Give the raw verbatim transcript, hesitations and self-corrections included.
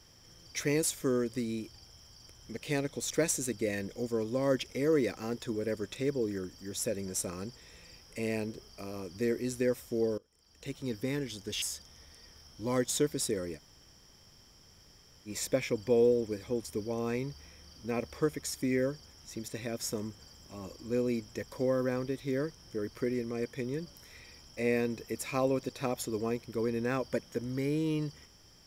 transfer the mechanical stresses again over a large area onto whatever table you're, you're setting this on, and uh, there is therefore taking advantage of this large surface area. The special bowl that holds the wine, not a perfect sphere, seems to have some uh, lily decor around it here, very pretty in my opinion, and it's hollow at the top so the wine can go in and out, but the main